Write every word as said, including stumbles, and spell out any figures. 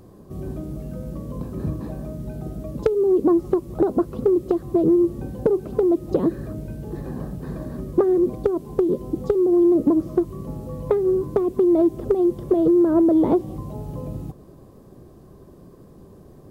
ជាមួយបងសុករបស់ខ្ញុំម្ចាស់វិញព្រោះខ្ញុំម្ចាស់បានភ្ជាប់ពាក្យជាមួយនឹងបងសុកតាំងតែពីនៅក្មេងៗមកម្លេះ